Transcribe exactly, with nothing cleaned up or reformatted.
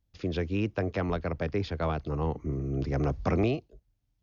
fins aquí tanquem la carpeta i s'ha acabat. No, no, diguem-ne, per mi,